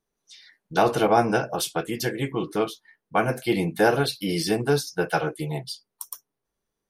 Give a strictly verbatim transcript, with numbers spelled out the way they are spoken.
D'altra banda, els petits agricultors van adquirint terres i hisendes de terratinents.